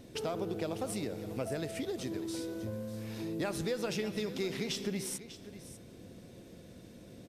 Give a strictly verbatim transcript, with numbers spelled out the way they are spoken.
Gostava do que ela fazia, mas ela é filha de Deus. E às vezes a gente tem o que? Restrição.